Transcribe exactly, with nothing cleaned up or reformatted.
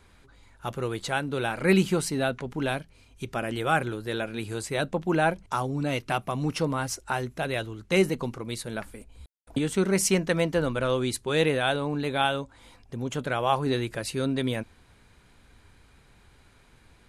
aprovechando la religiosidad popular y para llevarlos de la religiosidad popular a una etapa mucho más alta de adultez, de compromiso en la fe. Yo soy recientemente nombrado obispo, he heredado un legado de mucho trabajo y dedicación de mi